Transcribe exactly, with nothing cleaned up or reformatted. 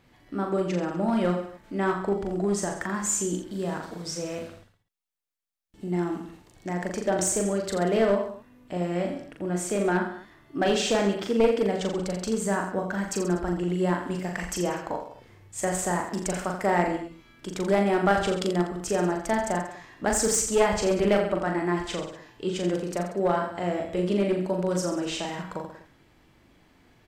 magonjwa ya moyo na kupunguza kasi ya uzee. Na na katika msemo wetu wa leo eh, unasema maisha ni kile kinachokutatiza wakati unapangilia mikakati yako. Sasa jitafakari, kitu gani ambacho kinakutia matata, basi usikiache, endelea kupambana nacho. Hicho ndio kitakuwa eh, pengine ni mkombozi wa maisha yako.